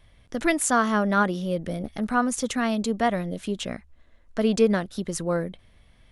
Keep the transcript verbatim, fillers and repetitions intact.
The prince saw how naughty he had been and promised to try and do better in the future, but he did not keep his word.